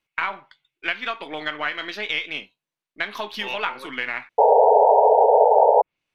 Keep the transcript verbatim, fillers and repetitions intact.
เอ้าแล้วที่เราตกลงกันไว้มันไม่ใช่เอ๊ะนี่นั้นเขาคิวเขาหลังสุดเลยนะ